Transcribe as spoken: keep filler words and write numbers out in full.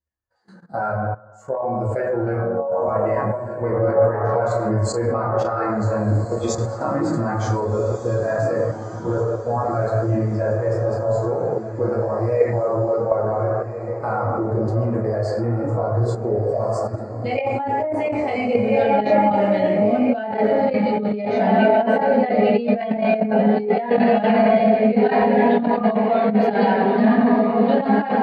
Uh, from the federal level right way down, we work very closely with supermarket chains and logistics companies to make sure that, that as they're supplying those communities as best as possible, whether by air, by water, by road, um, will continue to be a significant focus for quite some time.